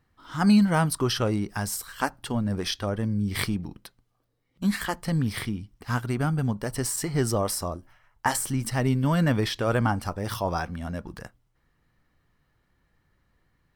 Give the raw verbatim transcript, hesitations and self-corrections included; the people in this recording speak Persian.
همین رمزگشایی از خط و نوشتار میخی بود. این خط میخی تقریباً به مدت سه هزار سال اصلی ترین نوع نوشتار منطقه خاورمیانه بوده.